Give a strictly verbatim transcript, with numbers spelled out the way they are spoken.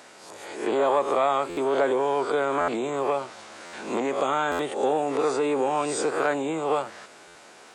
Я прах его далекая могила, мне память образа его не сохранила.